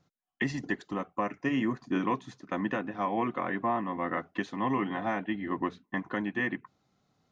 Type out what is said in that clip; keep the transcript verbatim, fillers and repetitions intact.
Esiteks tuleb parteijuhtidel otsustada, mida teha Olga Ivanovaga, kes on oluline hääl Riigikogus, ent kandideerib